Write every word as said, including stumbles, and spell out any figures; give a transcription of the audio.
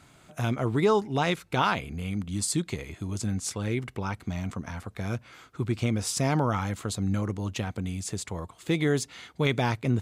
Um, a real-life guy named Yusuke, who was an enslaved black man from Africa who became a samurai for some notable Japanese historical figures way back in the